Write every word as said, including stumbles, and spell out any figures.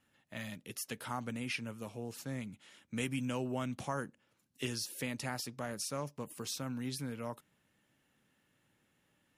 And it's the combination of the whole thing. Maybe no one part is fantastic by itself, but for some reason it all